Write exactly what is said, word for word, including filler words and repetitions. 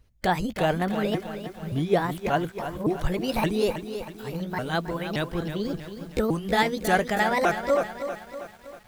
काही कारणामुळे मी आजकाल खूप हळवी झाली आहे आणि मला बोलण्यापूर्वी दोनदा विचार करावा लागतो।